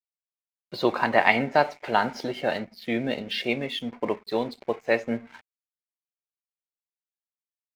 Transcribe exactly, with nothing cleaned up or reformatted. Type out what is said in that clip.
So kann der Einsatz pflanzlicher Enzyme in chemischen Produktionsprozessen